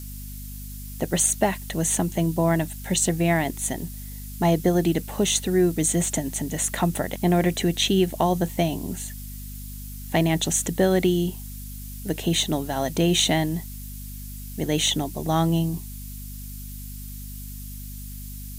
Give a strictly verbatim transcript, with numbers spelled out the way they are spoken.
The respect was something born of perseverance and my ability to push through resistance and discomfort in order to achieve all the things: financial stability, vocational validation, relational belonging.